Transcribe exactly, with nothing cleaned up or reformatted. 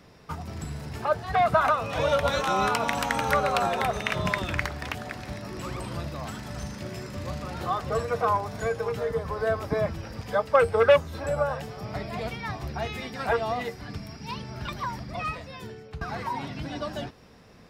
あ、児童さん、おめでとうございます。おめでとうございます。あ、富野さん、お疲れ様でございません。やっぱり努力すれば。はい、次、はい、次行きますよ。はい、次、次どんどん。